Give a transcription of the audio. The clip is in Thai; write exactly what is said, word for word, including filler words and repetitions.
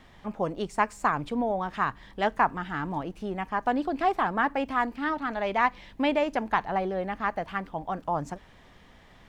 ผลอีกสักสามชั่วโมงอะค่ะแล้วกลับมาหาหมออีกทีนะคะตอนนี้คนไข้สามารถไปทานข้าวทานอะไรได้ไม่ได้จำกัดอะไรเลยนะคะแต่ทานของอ่อนๆสัก